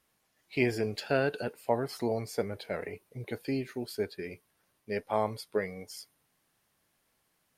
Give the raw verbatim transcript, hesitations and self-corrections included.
He is interred at Forest Lawn Cemetery in Cathedral City, near Palm Springs.